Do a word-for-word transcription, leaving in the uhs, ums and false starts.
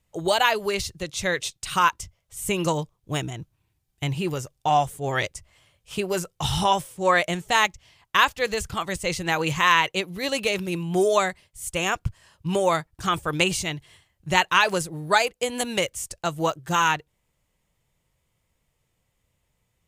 what I wish the church taught single women. And he was all for it. He was all for it. In fact, after this conversation that we had, it really gave me more stamp, more confirmation that I was right in the midst of what God